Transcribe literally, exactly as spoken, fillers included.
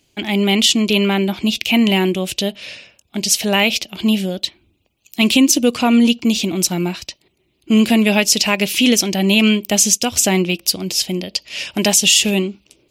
an einen Menschen, den man noch nicht kennenlernen durfte und es vielleicht auch nie wird. Ein Kind zu bekommen liegt nicht in unserer Macht. Nun können wir heutzutage vieles unternehmen, dass es doch seinen Weg zu uns findet. Und das ist schön.